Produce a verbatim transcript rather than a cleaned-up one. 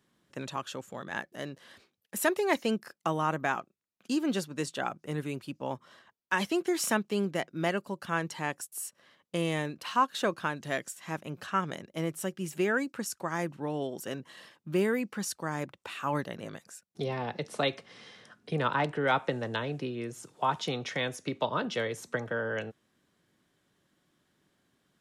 than a talk show format. And something I think a lot about, even just with this job, interviewing people, I think there's something that medical contexts and talk show contexts have in common. And it's like these very prescribed roles and very prescribed power dynamics. Yeah, it's like, you know, I grew up in the nineties watching trans people on Jerry Springer, and